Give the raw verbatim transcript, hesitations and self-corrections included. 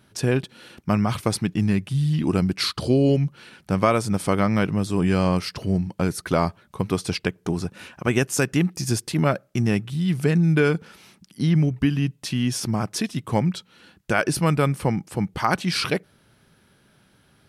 erzählt, man macht was mit Energie oder mit Strom, dann war das in der Vergangenheit immer so, ja, Strom, alles klar, kommt aus der Steckdose. Aber jetzt, seitdem dieses Thema Energiewende, E-Mobility, Smart City kommt, da ist man dann vom, vom Partyschreck